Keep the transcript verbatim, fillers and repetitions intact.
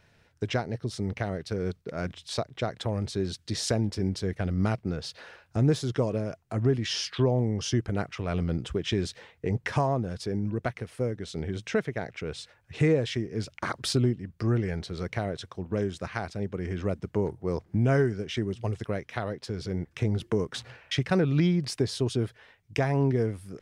the Jack Nicholson character, uh, Jack Torrance's descent into kind of madness. And this has got a, a really strong supernatural element, which is incarnate in Rebecca Ferguson, who's a terrific actress. Here she is absolutely brilliant as a character called Rose the Hat. Anybody who's read the book will know that she was one of the great characters in King's books. She kind of leads this sort of gang of